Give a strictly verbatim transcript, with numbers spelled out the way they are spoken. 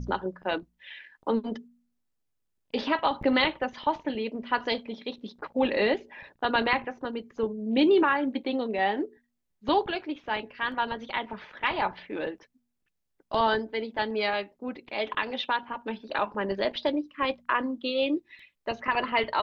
machen können. Und ich habe auch gemerkt, dass Hostelleben tatsächlich richtig cool ist, weil man merkt, dass man mit so minimalen Bedingungen so glücklich sein kann, weil man sich einfach freier fühlt. Und wenn ich dann mir gut Geld angespart habe, möchte ich auch meine Selbstständigkeit angehen. Das kann man halt